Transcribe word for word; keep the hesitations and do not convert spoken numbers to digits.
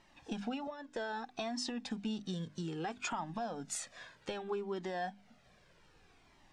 If we want the answer to be in electron volts, then we would uh,